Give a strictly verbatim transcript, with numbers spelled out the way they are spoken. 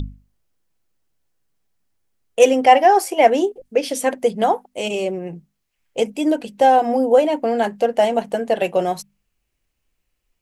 El encargado sí la vi, Bellas Artes no. Em, entiendo que estaba muy buena con un actor también bastante reconocido.